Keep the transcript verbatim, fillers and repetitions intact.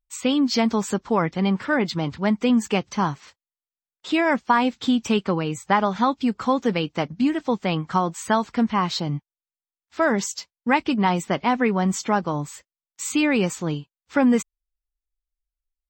same gentle support and encouragement when things get tough. Here are five key takeaways that'll help you cultivate that beautiful thing called self-compassion. First, recognize that everyone struggles. Seriously, from the